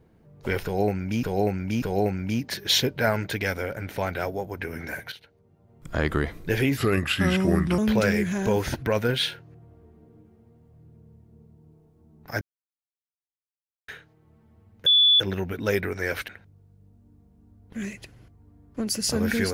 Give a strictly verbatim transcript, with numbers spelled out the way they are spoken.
We have to all meet, all meet, all meet, sit down together and find out what we're doing next. I agree. If he thinks he's How going to play both brothers, I a little bit later in the afternoon. Right. Once the sun goes